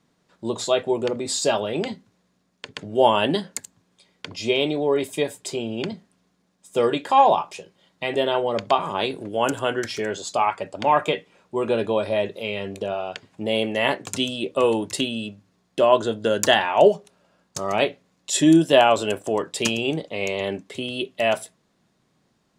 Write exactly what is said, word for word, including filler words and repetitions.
looks like we're going to be selling one January fifteenth thirty call option. And then I want to buy one hundred shares of stock at the market. We're going to go ahead and uh, name that D O T, Dogs of the Dow, all right, two thousand fourteen, and P F